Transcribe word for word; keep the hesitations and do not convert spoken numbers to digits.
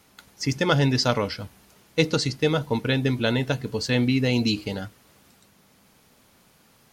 Sistemas en desarrollo: estos sistemas comprenden planetas que poseen vida indígena.